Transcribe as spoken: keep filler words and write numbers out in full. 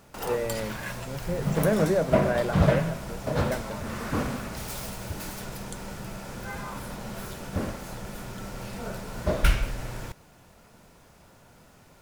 Eh, no sé, siempre me olvida, pero la de las abejas, pues, me encanta.